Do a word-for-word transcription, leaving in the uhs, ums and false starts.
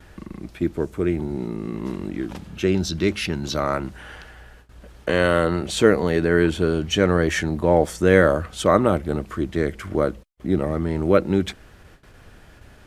People are putting your Jane's Addictions on, and certainly there is a generation gulf there. So I'm not going to predict what, you know, I mean, what new... T